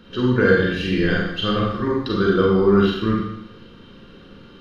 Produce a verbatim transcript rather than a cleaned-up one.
Scrittura e regia sono frutto del lavoro esclusivo